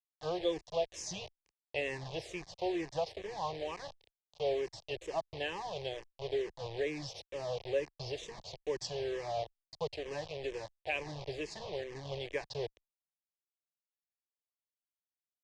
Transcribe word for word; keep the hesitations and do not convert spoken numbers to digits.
Ergo Flex seat, and this seat's fully adjustable on water. So it's it's up now in a, with a, a raised uh, leg position, supports your uh, supports your leg into the paddling position when when you got to